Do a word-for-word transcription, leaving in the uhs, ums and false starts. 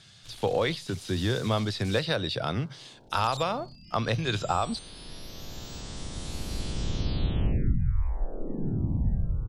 für euch sitze hier immer ein bisschen lächerlich an, aber am Ende des Abends